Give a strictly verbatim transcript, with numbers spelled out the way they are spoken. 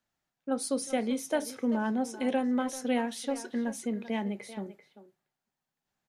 Los socialistas rumanos eran más reacios en la simple anexión.